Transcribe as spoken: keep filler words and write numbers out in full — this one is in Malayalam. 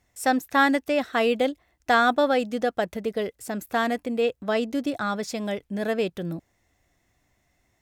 സംസ്ഥാനത്തെ ഹൈഡൽ, താപവൈദ്യുത പദ്ധതികൾ സംസ്ഥാനത്തിന്റെ വൈദ്യുതി ആവശ്യങ്ങൾ നിറവേറ്റുന്നു.